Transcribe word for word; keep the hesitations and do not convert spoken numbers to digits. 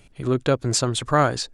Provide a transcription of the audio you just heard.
He looked up in some surprise.